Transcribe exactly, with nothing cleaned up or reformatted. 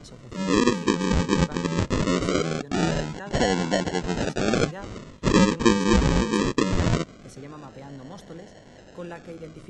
que se llama Mapeando Móstoles, con la que identificamos